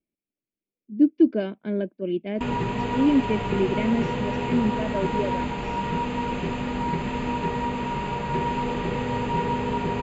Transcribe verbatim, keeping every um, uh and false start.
Dubto que, en l'actualitat, es puguin fer filigranes si les fem encara el dia abans.